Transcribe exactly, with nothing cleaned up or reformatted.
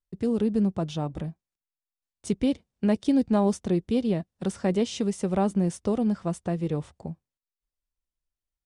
Пил рыбину под жабры. Теперь накинуть на острые перья расходящегося в разные стороны хвоста веревку.